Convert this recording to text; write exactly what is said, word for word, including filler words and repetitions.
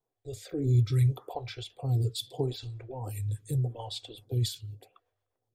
The three drink Pontius Pilate's poisoned wine in the master's basement.